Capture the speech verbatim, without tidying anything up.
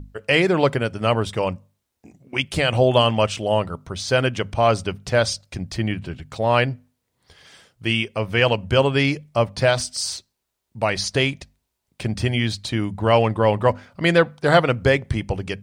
A, they're looking at the numbers going, we can't hold on much longer. Percentage of positive tests continue to decline. The availability of tests by state continues to grow and grow and grow. I mean, they're they're having to beg people to get